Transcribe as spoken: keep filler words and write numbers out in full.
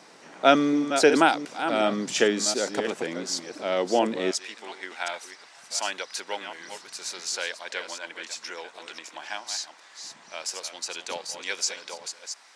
Um, so the map um, shows a couple of things. Uh, one is people who have signed up to Wrongmove to sort of say, I don't want anybody to drill underneath my house. Uh, so that's one set of dots, and the other set of dots